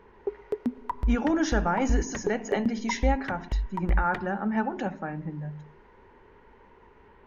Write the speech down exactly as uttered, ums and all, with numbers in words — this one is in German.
Ironischerweise ist es letztendlich die Schwerkraft, die den Adler am Herunterfallen hindert.